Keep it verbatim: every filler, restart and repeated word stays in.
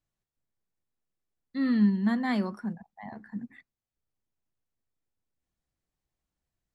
嗯，那那有可能，那有可能。